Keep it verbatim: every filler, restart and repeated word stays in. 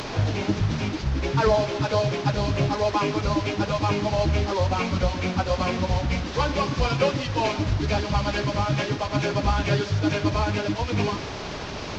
Don't keep on. You got your mama never mind, your papa never mind, your sister never mind, your mama never mind.